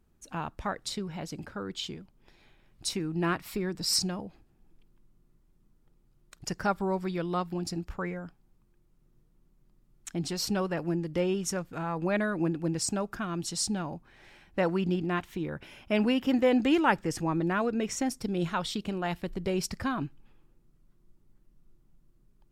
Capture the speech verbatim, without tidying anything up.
uh, part two has encouraged you to not fear the snow, to cover over your loved ones in prayer. And just know that when the days of uh, winter, when, when the snow comes, just know that we need not fear. And we can then be like this woman. Now it makes sense to me how she can laugh at the days to come.